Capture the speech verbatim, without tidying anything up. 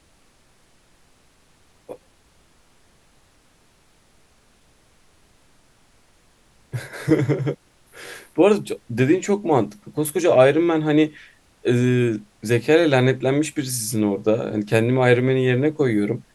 Bu arada ço- dediğin çok mantıklı. Koskoca Iron Man hani e, zekayla lanetlenmiş birisisin orada. Hani kendimi Iron Man'in yerine koyuyorum.